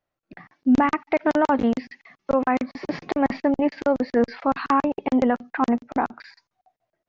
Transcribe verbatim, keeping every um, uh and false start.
Mac Technologies provides system assembly services for high-end electronic products.